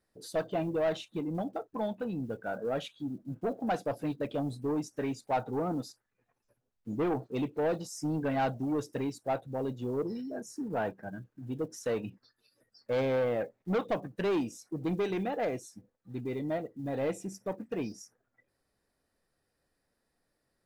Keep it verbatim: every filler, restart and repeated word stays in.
Só que ainda eu acho que ele não tá pronto ainda, cara. Eu acho que um pouco mais pra frente, daqui a uns dois, três, quatro anos, entendeu? Ele pode sim ganhar duas, três, quatro bolas de ouro e assim vai, cara. Vida que segue. É, meu top três, o Dembélé merece. O Dembélé merece esse top três.